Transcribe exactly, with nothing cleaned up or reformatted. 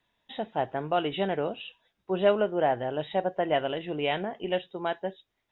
Safata amb oli generós, poseu la dorada, la ceba tallada a la juliana i les tomates